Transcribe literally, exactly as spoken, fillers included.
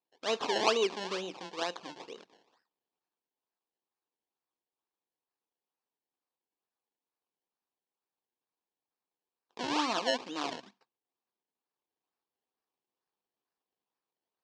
然后其他陆军都已经不再统治了。那为什么？